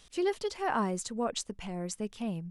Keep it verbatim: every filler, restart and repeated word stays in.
She lifted her eyes to watch the pair as they came.